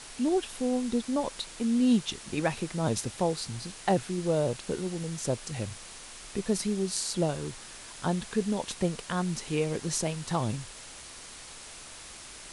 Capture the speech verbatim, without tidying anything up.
Lord Fawn did not immediately recognise the falseness of every word that the woman said to him, because he was slow, and could not think and hear at the same time.